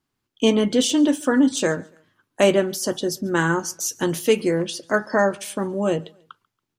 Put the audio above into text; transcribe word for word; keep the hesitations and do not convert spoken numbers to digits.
In addition to furniture, items such as masks and figures are carved from wood.